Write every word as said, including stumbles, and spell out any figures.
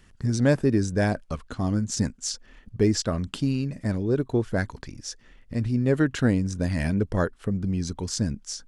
His method is that of common sense, based on keen analytical faculties, and he never trains the hand apart from the musical sense.